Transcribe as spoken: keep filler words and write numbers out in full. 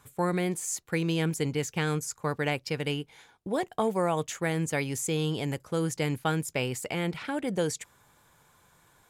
performance, premiums and discounts, corporate activity. What overall trends are you seeing in the closed-end fund space, and how did those